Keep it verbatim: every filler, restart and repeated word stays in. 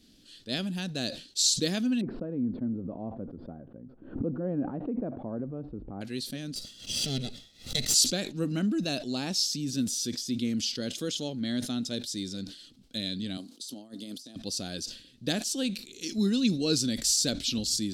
They haven't had that. They haven't been exciting in terms of the offensive side of things. But granted, I think that part of us as Padres fans should expect. Remember that last season's sixty-game stretch. First of all, marathon type season, and you know, smaller game sample size. That's like it really was an exceptional season.